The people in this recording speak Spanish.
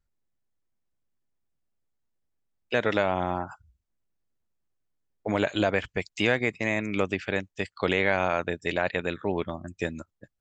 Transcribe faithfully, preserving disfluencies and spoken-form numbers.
Claro, la, como la, la perspectiva que tienen los diferentes colegas desde el área del rubro, entiendo.